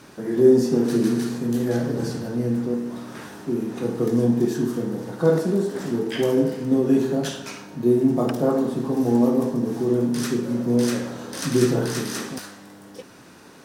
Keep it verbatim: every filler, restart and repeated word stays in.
La violencia que genera el hacinamiento eh, que actualmente sufren nuestras cárceles, lo cual no deja de impactarnos y conmovernos cuando ocurren este tipo de tragedias.